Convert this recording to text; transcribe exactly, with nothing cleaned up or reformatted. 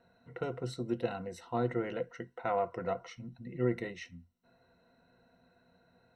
The purpose of the dam is hydroelectric power production and irrigation.